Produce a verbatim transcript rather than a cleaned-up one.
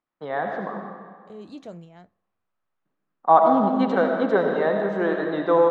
年是吗？呃，一整年。哦，一一整一整年就是你都